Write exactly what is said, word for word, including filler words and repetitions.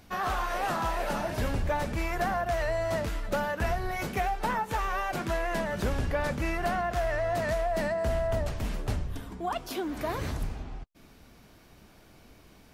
झुमका गिरा रे बरेली के बाजार में, झुमका गिरा रे। What झुमका?